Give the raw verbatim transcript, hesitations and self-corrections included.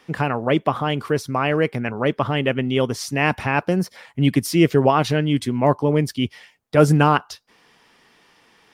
kind of right behind Chris Myrick and then right behind Evan Neal. The snap happens, and you could see if you're watching on YouTube, Mark Lewinsky does not